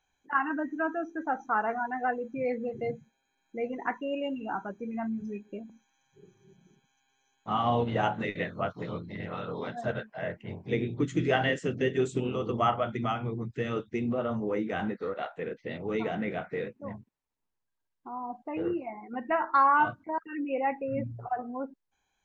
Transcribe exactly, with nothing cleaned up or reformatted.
गाना बज रहा था उसके साथ सारा गाना गा लेती हूँ एज इट इज, लेकिन अकेले नहीं गा पाती बिना म्यूजिक के। हाँ वो याद नहीं रह पाते होते हैं, और वो अच्छा रहता है कि, लेकिन कुछ कुछ गाने ऐसे होते हैं जो सुन लो तो बार बार दिमाग में घूमते हैं, और दिन भर हम वही गाने दोहराते रहते हैं, वही हाँ, गाने गाते रहते तो हैं। हाँ तो, सही है, मतलब आपका और मेरा टेस्ट ऑलमोस्ट